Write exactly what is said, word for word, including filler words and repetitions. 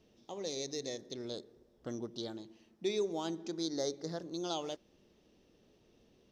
അവൾ ഏത് തരത്തിലുള്ള പെൺകുട്ടിയാണ്? Do you want to be like her? നിങ്ങൾ അവളെ